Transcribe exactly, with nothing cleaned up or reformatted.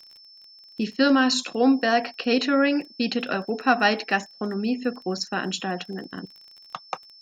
Die Firma Stromberg Catering bietet europaweit Gastronomie für Großveranstaltungen an.